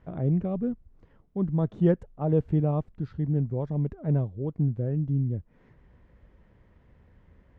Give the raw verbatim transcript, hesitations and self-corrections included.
Eingabe und markiert alle fehlerhaft geschriebenen Wörter mit einer roten Wellenlinie.